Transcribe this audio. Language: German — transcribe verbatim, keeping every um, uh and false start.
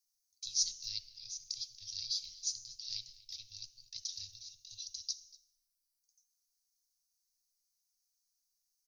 Diese beiden öffentlichen Bereiche sind an einen privaten Betreiber verpachtet.